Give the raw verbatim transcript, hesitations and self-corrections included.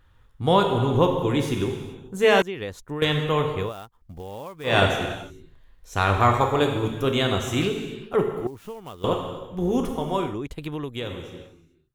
মই অনুভৱ কৰিছিলো যে আজি ৰেষ্টুৰেণ্টৰ সেৱা বৰ বেয়া আছিল। ছাৰ্ভাৰসকলে গুৰুত্ব দিয়া নাছিল আৰু কৰ্ছৰ মাজত বহুত সময় ৰৈ থাকিবলগীয়া হৈছিল।